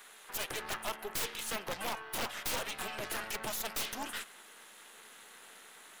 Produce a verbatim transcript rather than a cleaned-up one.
चाहिए त अर्को केटीसँग म घरि घुम्न जान्थे बसन्ती पुर